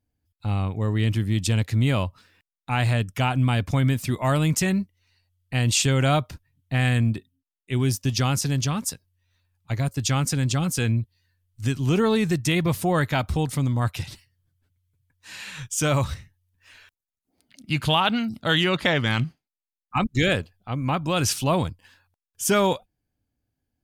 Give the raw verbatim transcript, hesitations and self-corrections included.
uh, where we interviewed Jenna Camille. I had gotten my appointment through Arlington and showed up, and it was the Johnson and Johnson. I got the Johnson and Johnson that literally the day before it got pulled from the market. So, you clotting? Or are you okay, man? I'm good. I'm, my blood is flowing. So